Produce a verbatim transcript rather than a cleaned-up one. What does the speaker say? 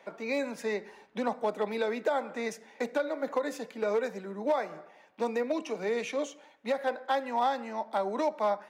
Artiguense, de unos cuatro mil habitantes, están los mejores esquiladores del Uruguay, donde muchos de ellos viajan año a año a Europa